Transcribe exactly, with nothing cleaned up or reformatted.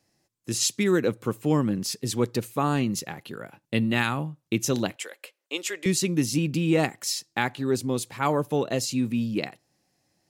The spirit of performance is what defines Acura, and now it's electric. Introducing the Z D X, Acura's most powerful S U V yet.